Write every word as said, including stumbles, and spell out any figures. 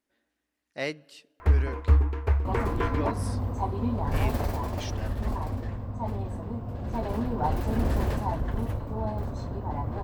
Egy örök, igaz, én Isten.